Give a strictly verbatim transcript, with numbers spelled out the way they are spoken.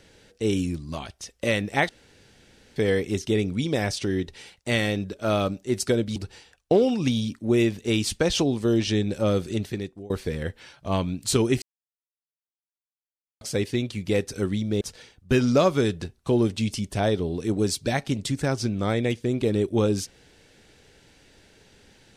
a lot. And actually, is getting remastered, and um, it's going to be only with a special version of Infinite Warfare. Um, so if I think you get a remake, beloved Call of Duty title. It was back in two thousand nine, I think, and it was